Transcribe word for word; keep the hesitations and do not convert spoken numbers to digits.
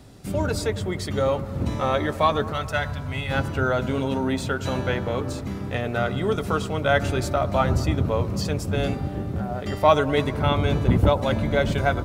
Four to six weeks ago, uh, your father contacted me after uh, doing a little research on bay boats, and uh, you were the first one to actually stop by and see the boat. And since then, uh, your father had made the comment that he felt like you guys should have a